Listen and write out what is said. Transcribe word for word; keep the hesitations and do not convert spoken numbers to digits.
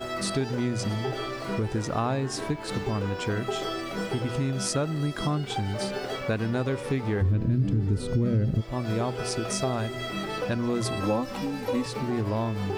stood musing, with his eyes fixed upon the church, he became suddenly conscious that another figure had entered the square upon the opposite side, and was walking hastily along